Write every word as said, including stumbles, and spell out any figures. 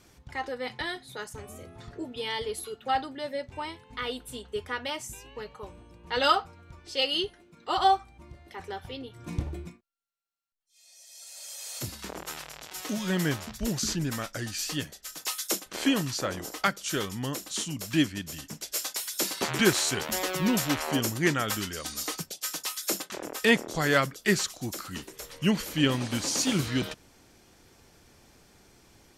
quatre-vingt-un soixante-sept ou bien aller sur w w w point haiti t k b e s point com. Allô, chérie? Oh oh, quatre la fini. Ou remet bon cinéma haïtien. Film sa yo actuellement sous D V D. De ce nouveau film Reynaldo Lerna. Incroyable escroquerie. Un film de Silvio